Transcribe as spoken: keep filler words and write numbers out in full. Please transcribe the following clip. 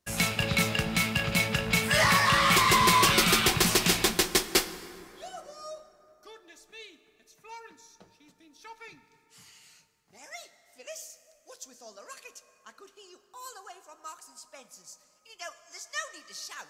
Goodness me, it's Florence. She's been shopping. Mary, Phyllis, what's with all the racket? I could hear you all the way from Marks and Spencer's. You know, there's no need to shout.